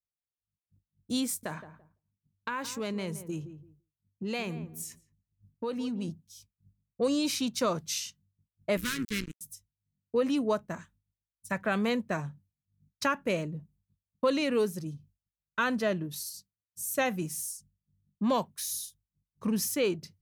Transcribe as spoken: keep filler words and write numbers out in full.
Easter, Ash Wednesday, Lent, Holy Week, Onyishi Church, Evangelist, Holy Water, Sacramental, Chapel, Holy Rosary, Angelus, Service, Mocks, Crusade,